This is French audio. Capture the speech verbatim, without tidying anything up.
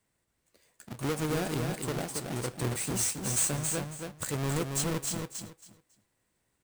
Gloria et Nicolas eurent un fils, un singe, prénommé Timothy.